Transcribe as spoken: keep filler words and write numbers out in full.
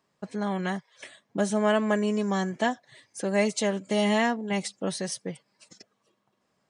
पतला होना है, बस हमारा मन ही नहीं मानता। सो गाइस चलते हैं अब नेक्स्ट प्रोसेस पे।